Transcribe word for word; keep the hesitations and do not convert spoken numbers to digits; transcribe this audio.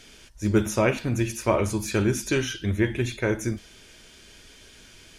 Sie bezeichnen sich zwar als sozialistisch, in Wirklichkeit sind